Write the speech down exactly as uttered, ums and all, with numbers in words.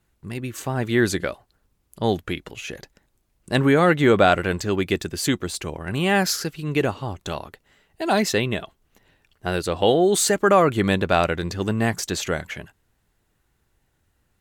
maybe five years ago. Old people shit. And we argue about it until we get to the superstore, and he asks if he can get a hot dog, and I say no. Now there's a whole separate argument about it until the next distraction.